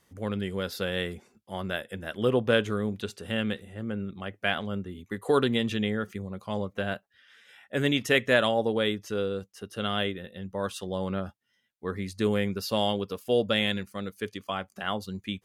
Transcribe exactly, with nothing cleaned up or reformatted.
Born in the U S A, on that in that little bedroom, just to him, him and Mike Batlin, the recording engineer, if you want to call it that. And then you take that all the way to, to tonight in Barcelona, where he's doing the song with the full band in front of fifty-five thousand people.